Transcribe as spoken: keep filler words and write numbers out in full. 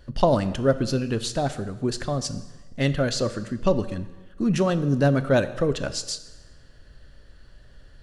appalling to Representative Stafford of Wisconsin, anti-suffrage Republican, who joined in the Democratic protests.